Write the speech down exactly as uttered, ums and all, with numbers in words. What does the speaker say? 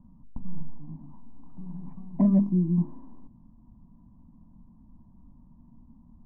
эн ти ви.